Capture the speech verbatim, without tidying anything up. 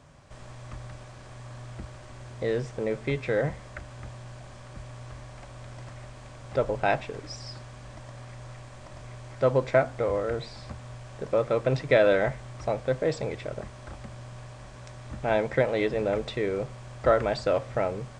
is the new feature, double hatches, double trapdoors that both open together as long as they're facing each other. I'm currently using them to guard myself from